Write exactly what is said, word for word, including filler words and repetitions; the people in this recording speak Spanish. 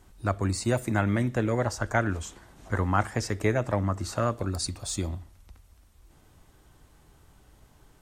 La policía finalmente logra sacarlos, pero Marge se queda traumatizada por la situación.